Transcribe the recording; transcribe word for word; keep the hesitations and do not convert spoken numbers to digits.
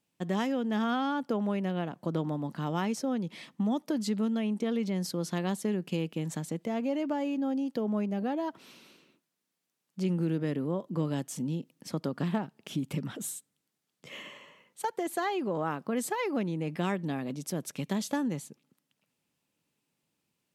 だよなぁと思いながら、子供もかわいそうにもっと自分のインテリジェンスを探せる経験させてあげればいいのにと思いながら、ジングルベルをごがつに外から聞いてます。さて最後は、これ最後にねガーデナーが実は付け足したんです。